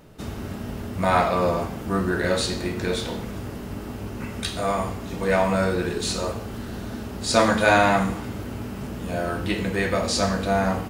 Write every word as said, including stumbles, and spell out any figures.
my uh, Ruger L C P pistol. Uh, we all know that it's uh, summertime, you know, or getting to be about the summertime.